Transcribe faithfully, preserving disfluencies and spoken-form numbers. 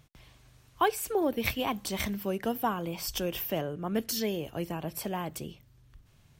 Oes modd i chi edrych yn fwy gofalus drwy'r ffilm am y dre oedd ar y teledu?